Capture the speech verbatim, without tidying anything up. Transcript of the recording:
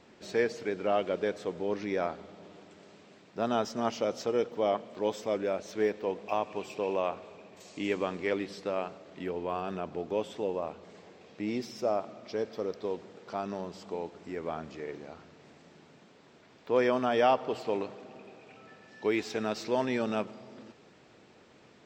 Sestre, draga deco Božija, danas naša crkva proslavlja svetog apostola i evangelista Jovana Bogoslova, pisca četvrtog kanonskog evanđelja. To je onaj apostol koji se naslonio na